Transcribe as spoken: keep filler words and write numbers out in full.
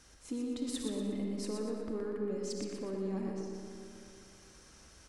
seemed to swim in a sort of blurred mist before the eyes.